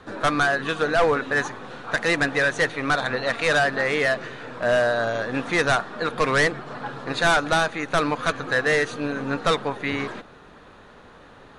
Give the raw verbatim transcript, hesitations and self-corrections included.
فما الجزء الأول تقريبا دراسات في المرحلة الأخيرة اللي هي آه نفيذها القروين. إن شاء الله في طال مخطط هذا ننطلقوا في